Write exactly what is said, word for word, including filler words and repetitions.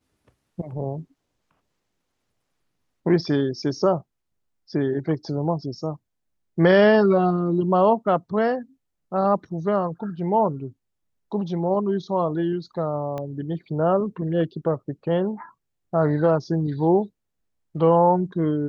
Mhm. Oui, c'est, c'est ça. C'est effectivement, c'est ça. Mais le, le Maroc, après, a prouvé en Coupe du Monde. Coupe du Monde, où ils sont allés jusqu'en demi-finale, première équipe africaine arrivée à ce niveau. Donc,